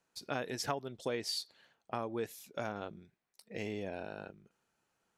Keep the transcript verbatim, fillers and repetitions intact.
uh, is held in place uh, with um, a um,